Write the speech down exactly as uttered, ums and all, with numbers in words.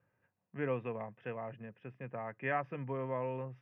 Vyrozová převážně, přesně tak. Já jsem bojoval